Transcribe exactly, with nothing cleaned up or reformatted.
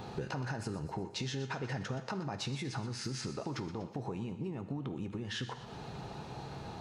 人，他们看似冷酷，其实怕被看穿。他们把情绪藏得死死的，不主动，不回应，宁愿孤独，也不愿失控。